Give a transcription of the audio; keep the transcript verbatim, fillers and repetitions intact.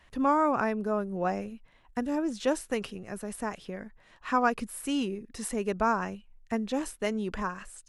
Tomorrow I am going away, and I was just thinking as I sat here how I could see you to say goodbye, and just then you passed.